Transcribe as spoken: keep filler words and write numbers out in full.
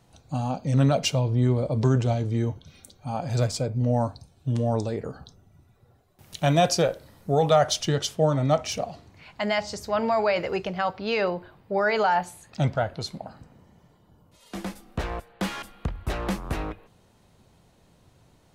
uh, in a nutshell view, a bird's eye view. Uh, as I said, more, more later. And that's it. WorldDocs G X four in a nutshell. And that's just one more way that we can help you worry less and practice more.